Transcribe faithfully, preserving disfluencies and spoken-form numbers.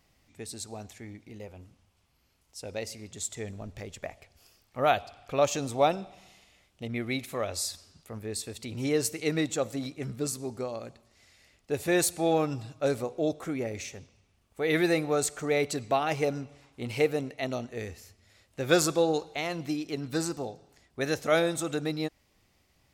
verses one through eleven. So basically just turn one page back. All right, Colossians one, let me read for us from verse fifteen. He is the image of the invisible God, the firstborn over all creation. For everything was created by him in heaven and on earth, the visible and the invisible, whether thrones or dominions